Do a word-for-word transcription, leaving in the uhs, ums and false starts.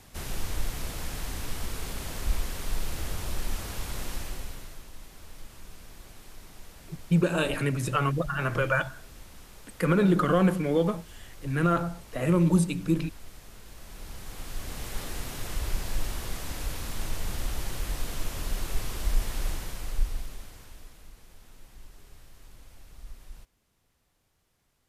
دي بقى يعني بز... انا بقى انا بقى كمان اللي كرهني في الموضوع ده ان انا تقريبا جزء كبير